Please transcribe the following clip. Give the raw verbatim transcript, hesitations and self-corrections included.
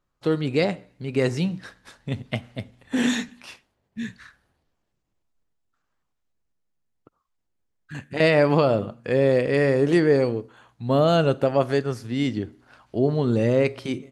doutor Miguel? Miguezinho? É, mano, é, é, ele mesmo. Mano, eu tava vendo os vídeos. O moleque.